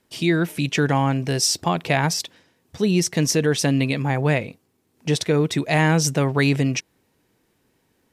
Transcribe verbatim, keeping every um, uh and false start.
here featured on this podcast, please consider sending it my way. Just go to As the Raven.